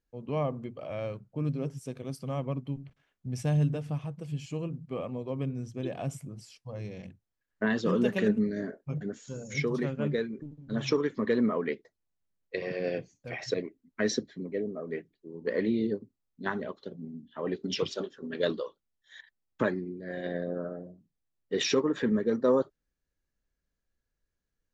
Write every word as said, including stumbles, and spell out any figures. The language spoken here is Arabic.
الموضوع بيبقى كله دلوقتي الذكاء الاصطناعي برضو مسهل ده، فحتى في الشغل بيبقى الموضوع بالنسبة لي أسلس شوية يعني. انا عايز اقول انت لك كلمني. ان انا في انت شغلي في شغال مجال انا في شغلي في مجال المقاولات. آه، في حساب حاسب في مجال المقاولات، وبقالي يعني اكتر من حوالي اتناشر سنه في المجال ده. فالشغل في المجال دوت